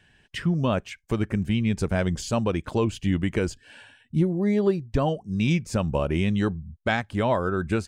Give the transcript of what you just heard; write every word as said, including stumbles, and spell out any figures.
too much for the convenience of having somebody close to you, because you really don't need somebody in your backyard or just